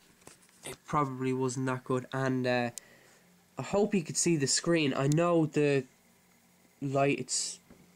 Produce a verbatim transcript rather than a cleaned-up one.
it probably wasn't that good. And uh, I hope you could see the screen. I know the light, it's